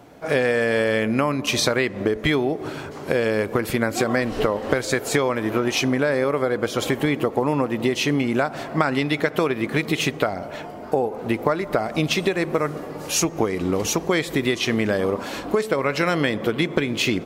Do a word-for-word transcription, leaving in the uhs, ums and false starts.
Eh, non ci sarebbe più eh, quel finanziamento per sezione di dodicimila euro, verrebbe sostituito con uno di diecimila, ma gli indicatori di criticità o di qualità inciderebbero su quello, su questi diecimila euro. Questo è un ragionamento di principio.